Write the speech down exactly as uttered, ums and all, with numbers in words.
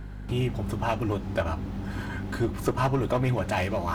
ที่ผมสุภาพบุรุษแต่แบบคือสุภาพบุรุษก็มีหัวใจเปล่าวะ